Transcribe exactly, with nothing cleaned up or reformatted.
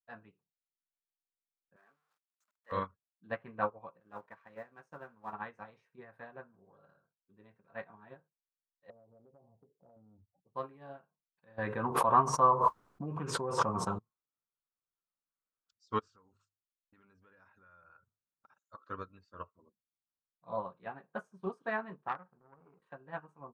أمريكا. تمام؟ آآ آه. لكن لو ه لو كحياة مثلًا وأنا عايز أعيش فيها فعلًا و والدنيا تبقى رايقة معايا، آآ غالبًا هتبقى إيطاليا، آآ جنوب فرنسا، ممكن سويسرا مثلًا. سويسرا أوف، دي بالنسبة لي أحلى أح أكتر بلد نفسي أروحها برضه. آه، يعني بس سويسرا يعني أنت عارف اللي هو إيه، خلّيها مثلًا